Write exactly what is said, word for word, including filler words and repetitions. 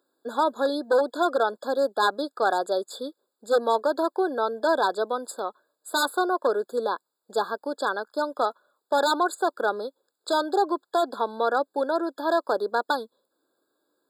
ନ ଭଳି ବୌଦ୍ଧ ଗ୍ରନ୍ଥରେ ଦାବି କରାଯାଇଛି ଯେ ମଗଧକୁ ନନ୍ଦ ରାଜବଂଶ ଶାସନ କରୁଥିଲା, ଯାହାକୁ ଚାଣକ୍ୟଙ୍କ ପରାମର୍ଶ କ୍ରମେ ଚନ୍ଦ୍ରଗୁପ୍ତ ଧମ୍ମର ପୁନରୁଦ୍ଧାର କରିବା ପାଇଁ